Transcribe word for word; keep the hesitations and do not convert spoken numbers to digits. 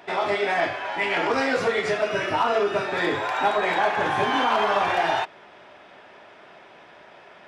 நீங்கள் உதயசூரிய சின்னத்திற்கு ஆதரவு தந்து நம்முடைய டாக்டர் செந்தில்நாதன் அவர்கள்